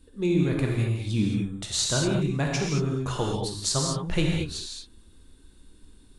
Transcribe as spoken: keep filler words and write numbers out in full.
Let me recommend you to study the matrimonial codes in some papers.